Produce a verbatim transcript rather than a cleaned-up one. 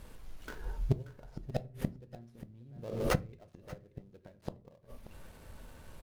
Work of everything depends on me, but the way of everything depends on God.